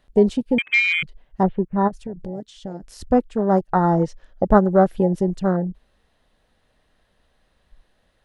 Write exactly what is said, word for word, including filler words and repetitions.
Then she continued, as she cast her bloodshot, spectre-like eyes upon the ruffians in turn.